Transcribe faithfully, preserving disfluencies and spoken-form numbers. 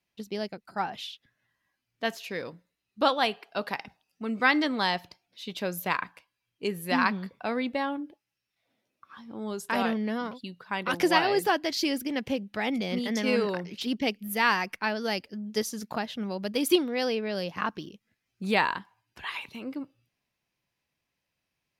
just be like a crush. That's true. But like, okay, when Brendan left, she chose Zach. Is Zach mm-hmm. a rebound? I almost thought I don't know. You kind of because I always thought that she was gonna pick Brendan, Me and then too. when she picked Zach, I was like, this is questionable. But they seem really, really happy. Yeah, but I think